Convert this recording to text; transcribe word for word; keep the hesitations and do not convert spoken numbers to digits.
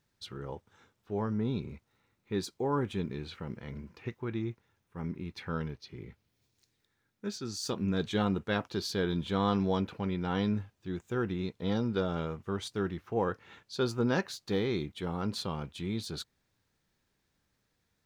Israel for me. His origin is from antiquity, from eternity. This is something that John the Baptist said in John one twenty-nine through thirty, and uh, verse thirty-four. It says, "The next day John saw Jesus